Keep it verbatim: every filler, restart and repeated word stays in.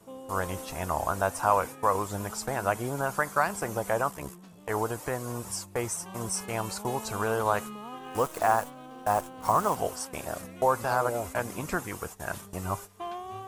for any channel, and that's how it grows and expands. Like even that Frank Grimes thing, like I don't think there would have been space in Scam School to really like look at that carnival scam or to have a, an interview with him, you know.